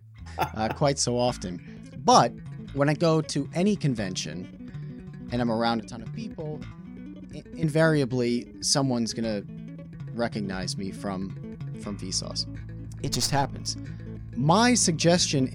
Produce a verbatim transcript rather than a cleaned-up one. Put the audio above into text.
uh, quite so often. But when I go to any convention and I'm around a ton of people, I- invariably someone's going to recognize me from, from Vsauce. It just happens. My suggestion